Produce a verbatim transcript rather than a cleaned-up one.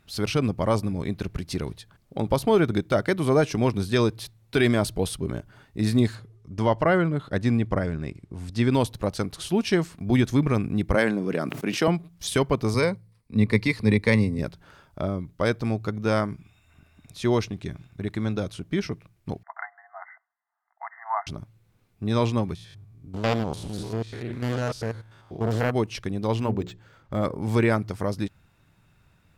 совершенно по-разному интерпретировать. Он посмотрит и говорит, так, эту задачу можно сделать тремя способами. Из них два правильных, один неправильный. В девяноста процентах случаев будет выбран неправильный вариант. Причем все по ТЗ, никаких нареканий нет. Поэтому, когда сеошники рекомендацию пишут, ну, по крайней мере, наши, очень важно, не должно быть в рекомендациях у разработчика не должно быть вариантов различных.